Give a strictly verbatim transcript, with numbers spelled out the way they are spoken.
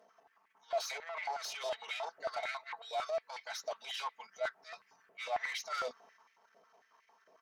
La seva relació laboral quedarà regulada pel que establix el contracte i la resta de